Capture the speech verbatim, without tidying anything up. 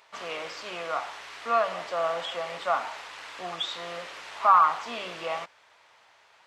解细软，润则旋转。五十法纪言。